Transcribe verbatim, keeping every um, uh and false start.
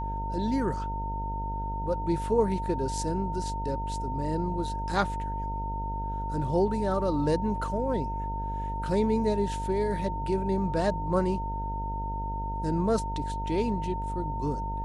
a lira. But before he could ascend the steps, the man was after him, and holding out a leaden coin, claiming that his fare had given him bad money and must exchange it for good.